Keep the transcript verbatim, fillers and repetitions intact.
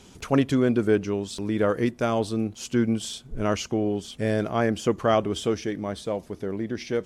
twenty-two individuals lead our eight thousand students in our schools, and I am so proud to associate myself with their leadership.